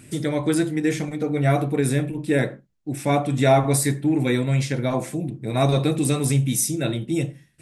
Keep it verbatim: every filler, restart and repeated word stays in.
Sim, tem uma coisa que me deixa muito agoniado, por exemplo, que é o fato de a água ser turva e eu não enxergar o fundo. Eu nado há tantos anos em piscina limpinha